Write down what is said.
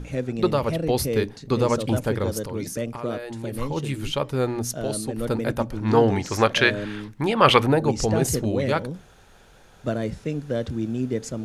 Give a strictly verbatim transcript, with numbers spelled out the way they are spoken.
dodawać posty, dodawać Instagram Stories, ale nie wchodzi w żaden sposób w ten etap know me, to znaczy nie ma żadnego pomysłu, jak